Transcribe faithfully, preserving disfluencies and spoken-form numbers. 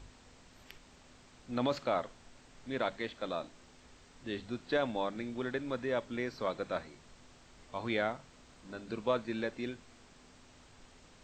नमस्कार, मी राकेश कलाल. देशदूतच्या मॉर्निंग बुलेटिनमध्ये आपले स्वागत आहे. पाहूया नंदुरबार जिल्ह्यातील